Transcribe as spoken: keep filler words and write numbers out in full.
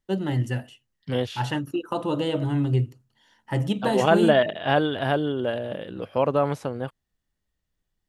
ما يلزقش. ماشي. عشان في خطوة جاية مهمة جدا. هتجيب طب بقى وهل شوية. هل هل الحوار ده مثلا